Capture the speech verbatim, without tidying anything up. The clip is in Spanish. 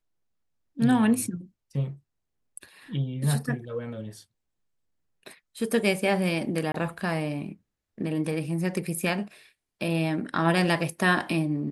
No, Y buenísimo. sí, y Yo nada, esto, estoy laburando en eso. yo esto que decías de, de la rosca de, de la inteligencia artificial, eh, ahora en la que está